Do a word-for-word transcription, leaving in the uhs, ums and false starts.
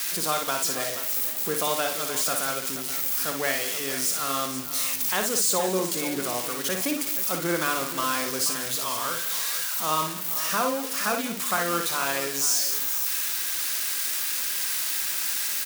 to talk about today, with all that other stuff out of the way, is um, as a solo game developer, which I think a good amount of my listeners are, um, how how do you prioritize